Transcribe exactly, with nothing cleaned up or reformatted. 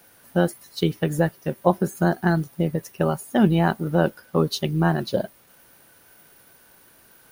First Chief Executive Officer and David Kilassonia the Coaching Manager.